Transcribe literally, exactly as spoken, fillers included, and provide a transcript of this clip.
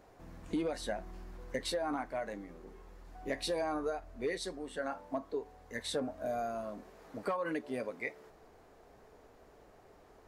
ಈ ವರ್ಷ ಯಕ್ಷಗಾನ ಅಕಾಡೆಮಿಯವರು ಯಕ್ಷಗಾನದ ವೇಷಭೂಷಣ ಮತ್ತು ಯಕ್ಷ ಮುಖವರ್ಣಿಕೆಯ ಬಗ್ಗೆ